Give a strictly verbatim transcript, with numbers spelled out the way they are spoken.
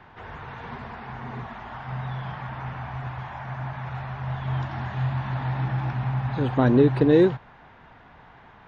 This is my NuCanoe.